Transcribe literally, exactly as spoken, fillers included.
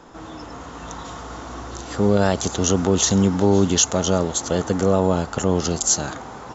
хватит уже больше не будешь пожалуйста эта голова кружится